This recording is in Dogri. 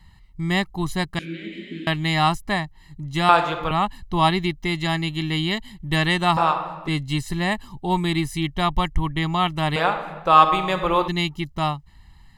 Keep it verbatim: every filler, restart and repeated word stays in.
में कुसै कन्नै लड़ने आस्तै ज्हाजै परा तोआरी दित्ते जाने गी लेइयै डरे दा हा ते जिसलै ओह् मेरी सीटा पर ठुड्डे मारदा रेहा तां बी में बरोध नेईं कीता।